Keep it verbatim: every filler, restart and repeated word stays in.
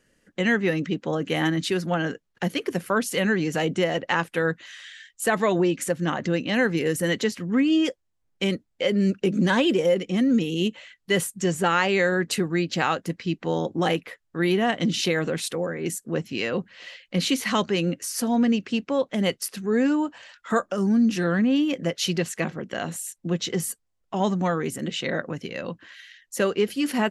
interviewing people again. And she was one of, I think, the first interviews I did after several weeks of not doing interviews. And it just re in, in, ignited in me this desire to reach out to people like Rita and share their stories with you. And she's helping so many people. And it's through her own journey that she discovered this, which is all the more reason to share it with you. So if you've had